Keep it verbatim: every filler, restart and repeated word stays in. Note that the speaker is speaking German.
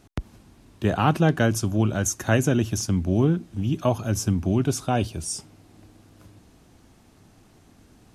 Der Adler galt sowohl als kaiserliches Symbol wie auch als Symbol des Reiches.